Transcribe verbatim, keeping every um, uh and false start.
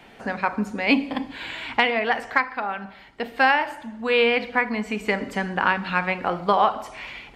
It's never happened to me. Anyway, let's crack on. The first weird pregnancy symptom that I'm having a lot